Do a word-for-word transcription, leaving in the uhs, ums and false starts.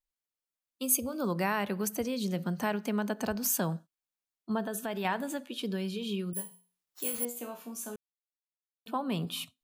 Em segundo lugar, eu gostaria de levantar o tema da tradução, uma das variadas aptidões de Gilda, que exerceu a função atualmente.